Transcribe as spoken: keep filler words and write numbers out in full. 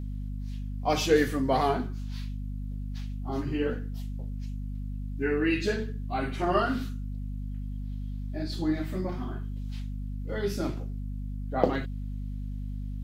I'll show you from behind. I'm here. They're reaching. I turn and swing it from behind. Very simple. Got my